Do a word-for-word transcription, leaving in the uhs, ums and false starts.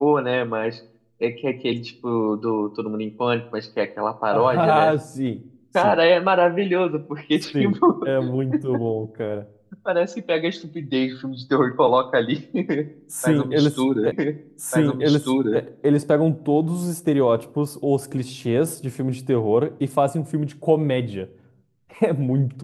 Pô, né? Mas é que é aquele tipo do Todo Mundo em Pânico, mas que é aquela paródia, né? Ah, sim, sim, Cara, é maravilhoso, porque, tipo, sim. É muito bom, cara. parece que pega a estupidez do filme de terror e coloca ali. Faz uma Sim, eles, mistura. é, Faz sim, uma eles, mistura. é, eles pegam todos os estereótipos ou os clichês de filme de terror e fazem um filme de comédia. É muito